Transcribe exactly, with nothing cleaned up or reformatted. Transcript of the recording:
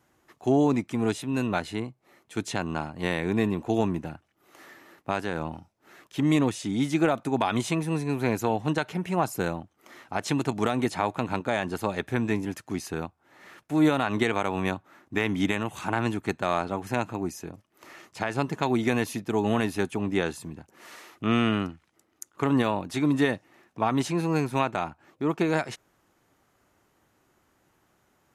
그 느낌으로 씹는 맛이 좋지 않나. 예, 은혜님 그겁니다. 맞아요. 김민호 씨, 이직을 앞두고 마음이 싱숭생숭해서 혼자 캠핑 왔어요. 아침부터 물 한 개 자욱한 강가에 앉아서 에프엠 대행진을 듣고 있어요. 뿌연 안개를 바라보며 내 미래는 환하면 좋겠다라고 생각하고 있어요. 잘 선택하고 이겨낼 수 있도록 응원해주세요. 쫑디하셨습니다. 음, 그럼요. 지금 이제 마음이 싱숭생숭하다. 이렇게